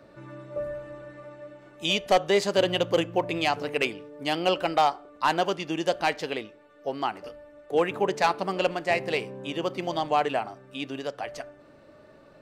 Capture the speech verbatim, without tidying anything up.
ഈ തദ്ദേശ തെരഞ്ഞെടുപ്പ് റിപ്പോർട്ടിംഗ് യാത്രക്കിടയിൽ ഞങ്ങൾ കണ്ട അനവധി ദുരിത കാഴ്ചകളിൽ ഒന്നാണിത്. കോഴിക്കോട് ചാത്തമംഗലം പഞ്ചായത്തിലെ ഇരുപത്തിമൂന്നാം വാർഡിലാണ് ഈ ദുരിത കാഴ്ച.